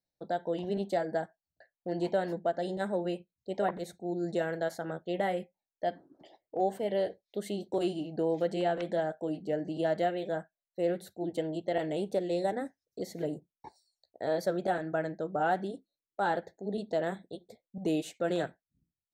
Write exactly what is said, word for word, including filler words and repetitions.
ਉਹ ਤਾਂ ਕੋਈ ਵੀ ਨਹੀਂ ਚੱਲਦਾ। ਹੁਣ ਜੇ ਤੁਹਾਨੂੰ ਪਤਾ ਹੀ ਨਾ ਹੋਵੇ ਕਿ ਤੁਹਾਡੇ ਸਕੂਲ ਜਾਣ ਦਾ ਸਮਾਂ ਕਿਹੜਾ ਹੈ ਤਾਂ ਉਹ ਫਿਰ ਤੁਸੀਂ ਕੋਈ ਦੋ ਵਜੇ ਆਵੇਗਾ, ਕੋਈ ਜਲਦੀ ਆ ਜਾਵੇਗਾ, ਫਿਰ ਸਕੂਲ ਚੰਗੀ ਤਰ੍ਹਾਂ ਨਹੀਂ ਚੱਲੇਗਾ ਨਾ। ਇਸ ਲਈ ਸੰਵਿਧਾਨ ਬਣਨ ਤੋਂ ਬਾਅਦ ਹੀ ਭਾਰਤ ਪੂਰੀ ਤਰ੍ਹਾਂ ਇੱਕ ਦੇਸ਼ ਬਣਿਆ।